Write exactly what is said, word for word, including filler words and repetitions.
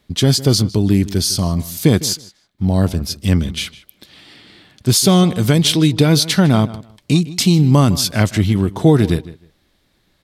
just doesn't believe this song fits Marvin's image. The song eventually does turn up eighteen months after he recorded it,